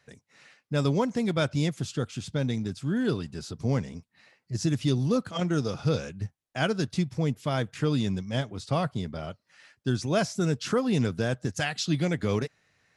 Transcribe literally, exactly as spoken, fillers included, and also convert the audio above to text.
Now, the one thing about the infrastructure spending that's really disappointing is that if you look under the hood, out of the two point five trillion that Matt was talking about, there's less than a trillion of that that's actually going to go to